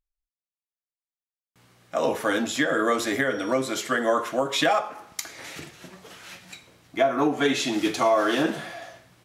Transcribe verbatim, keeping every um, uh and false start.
Hello friends, Jerry Rosa here in the Rosa String Works Workshop. Got an Ovation guitar in.